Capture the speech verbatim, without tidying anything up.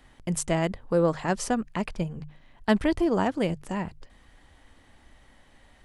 Instead, we will have some acting, and pretty lively at that.